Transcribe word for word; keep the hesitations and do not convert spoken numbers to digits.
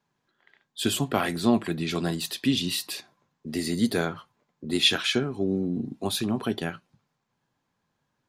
Ce sont par exemple des journalistes pigistes, des éditeurs, des chercheurs ou enseignants précaires.